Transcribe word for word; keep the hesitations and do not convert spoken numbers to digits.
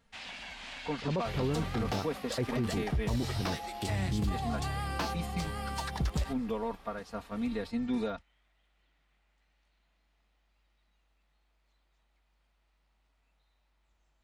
con su padre. Los jueces creen que es una difícil, un dolor para esa familia, sin duda.